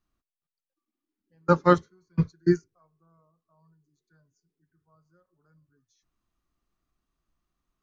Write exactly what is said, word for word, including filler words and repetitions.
In the first few centuries of the town's existence, it was a wooden bridge.